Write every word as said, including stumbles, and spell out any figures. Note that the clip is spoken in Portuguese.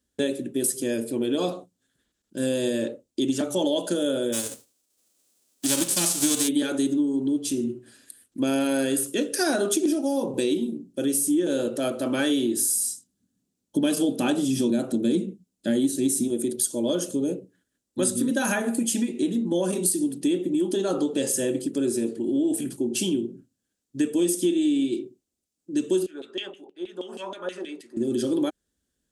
né, que ele pensa que é, que é o melhor, é, ele já coloca... Já é muito fácil ver o D N A dele no, no time. Mas, cara, o time jogou bem, parecia tá, tá mais... com mais vontade de jogar também. Aí isso aí sim, um efeito psicológico, né? Mas uhum. o que me dá raiva é que o time ele morre no segundo tempo e nenhum treinador percebe que, por exemplo, o Felipe Coutinho, depois que ele... Depois do primeiro tempo, ele não joga mais direito, entendeu? Ele joga no